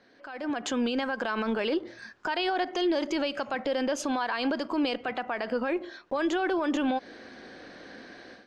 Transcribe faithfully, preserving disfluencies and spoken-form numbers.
காடு மற்றும் மீனவ கிராமங்களில் கரையோரத்தில் நிறுத்தி வைக்கப்பட்டிருந்த சுமார் ஐம்பதுக்கும் மேற்பட்ட படகுகள் ஒன்றோடு ஒன்று மோ